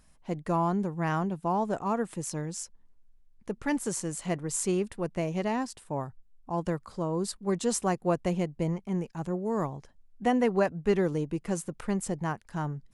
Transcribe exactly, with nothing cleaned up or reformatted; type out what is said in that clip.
had gone the round of all the artificers. The princesses had received what they had asked for. All their clothes were just like what they had been in the other world. Then they wept bitterly because the prince had not come.